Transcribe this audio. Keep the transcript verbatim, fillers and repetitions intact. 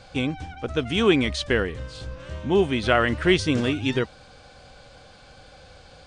but the viewing experience. Movies are increasingly either